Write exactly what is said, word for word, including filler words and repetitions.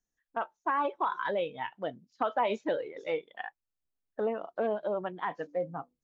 แบบซ้ายขวาอะไรอย่างเงี้ยเหมือนเข้าใจเฉยอะไรอย่างเงี้ยก็เลยบอกเออเออมันอาจจะเป็นแบบ